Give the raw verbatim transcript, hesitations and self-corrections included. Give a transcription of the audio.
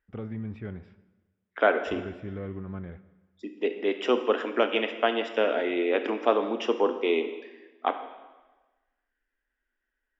otras dimensiones. Claro, sí. Por decirlo de alguna manera. Sí, de, de hecho, por ejemplo, aquí en España está, eh, ha triunfado mucho porque